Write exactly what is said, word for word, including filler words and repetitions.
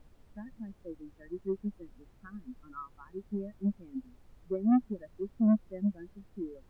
Start by saving thirty-three percent this time on all body care and candles. Then you put a fifteen stem bunch of tulips